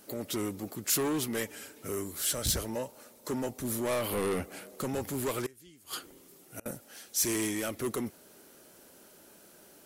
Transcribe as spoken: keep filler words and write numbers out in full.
compte beaucoup de choses, mais euh, sincèrement, comment pouvoir, euh, comment pouvoir les vivre, hein? C'est un peu comme